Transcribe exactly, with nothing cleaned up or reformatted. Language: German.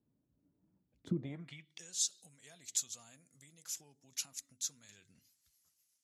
Zudem gibt es, um ehrlich zu sein, wenig frohe Botschaften zu melden.